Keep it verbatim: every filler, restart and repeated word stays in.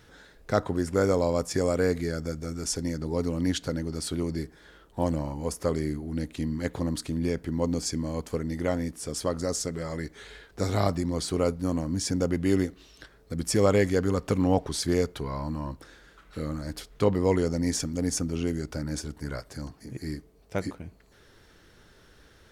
kako bi izgledala ova cijela regija, da, da, da se nije dogodilo ništa, nego da su ljudi ono, ostali u nekim ekonomskim lijepim odnosima, otvorenih granica, svak za sebe, ali da radimo, surad, ono, mislim da bi bili, da bi cijela regija bila trn u oku svijetu, a ono, ono eto, to bi volio da nisam, da nisam doživio taj nesretni rat, jel? I, i, Tako je.